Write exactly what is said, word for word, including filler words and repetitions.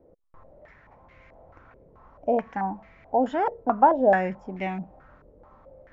Это уже обожаю тебя.